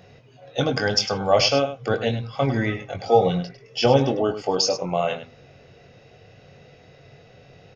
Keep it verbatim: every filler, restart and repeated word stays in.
Immigrants from Russia, Britain, Hungary, and Poland joined the workforce at the mine.